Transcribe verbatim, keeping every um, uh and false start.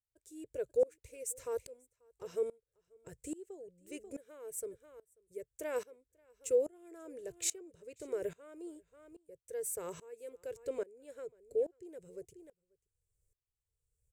एकाकी स्थातुम् अहम् अतीव उद्विग्नः आसम्, यत्र अहं चोराणां लक्ष्यं भवितुम् अर्हामि, यत्र साहाय्यं कर्तुम् अन्यः कोऽपि न भवति।